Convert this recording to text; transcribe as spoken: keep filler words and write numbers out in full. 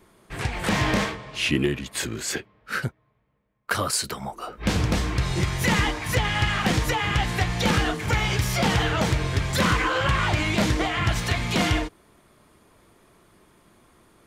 ひねりつぶせ。カスどもが。